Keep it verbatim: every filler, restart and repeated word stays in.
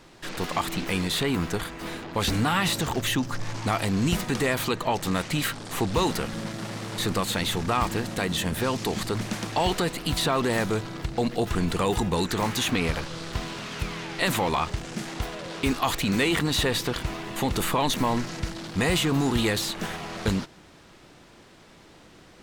tot achttien eenenzeventig was naastig op zoek naar een niet bederfelijk alternatief voor boter, zodat zijn soldaten tijdens hun veldtochten altijd iets zouden hebben om op hun droge boterham te smeren. En voilà. In achttien negenenzestig vond de Fransman Maistre Moriès een